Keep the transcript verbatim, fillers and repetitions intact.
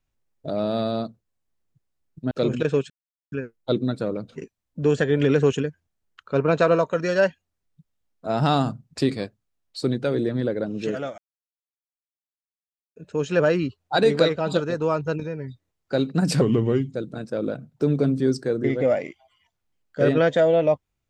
अ, मैं सोच कल्पना ले सोच ले। कल्पना चावला। दो सेकंड ले ले, सोच ले। कल्पना चावला लॉक कर दिया जाए? अ, हाँ ठीक है। सुनीता विलियम ही लग रहा है मुझे। चलो, सोच ले भाई। अरे एक बार एक कल्पना आंसर चावला। दे, दो आंसर नहीं देने। कल्पना चावला भाई, कल्पना चावला। तुम कंफ्यूज कर दी ठीक भाई। है भाई, कहीं। कल्पना चावला लॉक